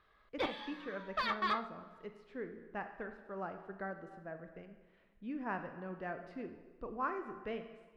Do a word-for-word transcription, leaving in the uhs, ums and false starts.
It's a feature of the Karamazovs, it's true, that thirst for life regardless of everything. You have it, no doubt, too. But why is it base?